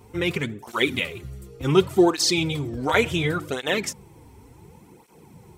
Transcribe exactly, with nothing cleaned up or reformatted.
Make it a great day, and look forward to seeing you right here for the next